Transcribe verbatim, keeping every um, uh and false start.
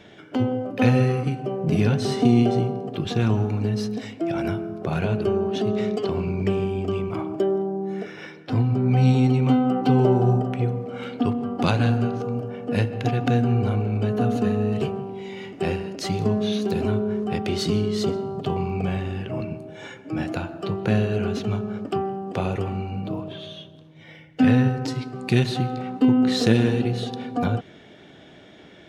Ei, dias riisi, tus eones y ana paradosi, tom minima, tom minima doppio, to parathon e prebennam metaferi, et si ostena episisit tom meron, meta to perasma to parondos, et si kesi puxeris nad